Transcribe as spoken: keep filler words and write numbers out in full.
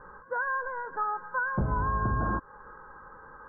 Girl is on fire.